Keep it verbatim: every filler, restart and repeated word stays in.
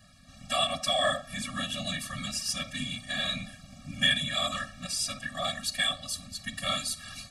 Donatar, he's originally from Mississippi, and many other Mississippi writers, countless ones, because